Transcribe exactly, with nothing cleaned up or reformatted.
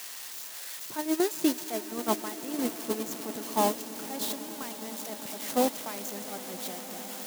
Parliament seeks a noon on Monday with police protocols questioning migrants and petrol prices on the agenda.